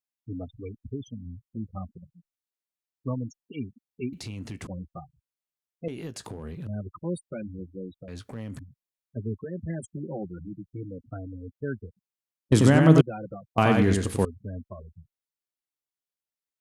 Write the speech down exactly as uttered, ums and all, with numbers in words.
We must wait patiently and confidently. Romans eight, eighteen through twenty-five. Hey, it's Corey, and I have a close friend who was raised by his grandparents. As his grandparents grew older, he became their primary caregiver. His, his grandmother died about five, five years before his grandfather died.